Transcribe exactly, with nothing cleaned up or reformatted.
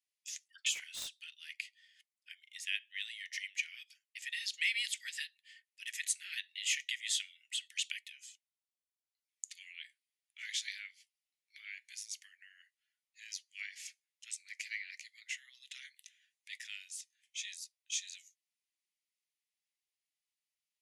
for extras, but like, I mean, is that really your dream job? If it is, maybe it's worth it, but if it's not, it should give you some, some perspective. Totally. I actually have my business partner, his wife, doesn't like getting acupuncture all the time because she's she's a